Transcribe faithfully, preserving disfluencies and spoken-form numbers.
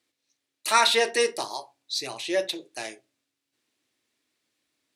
他先得到小学生等。